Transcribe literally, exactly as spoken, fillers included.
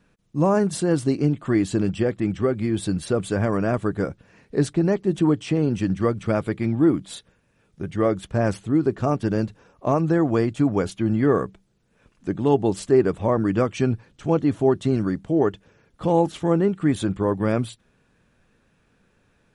Lyne says the increase in injecting drug use in sub-Saharan Africa is connected to a change in drug trafficking routes. The drugs pass through the continent on their way to Western Europe. The Global State of Harm Reduction twenty fourteen report calls for an increase in programs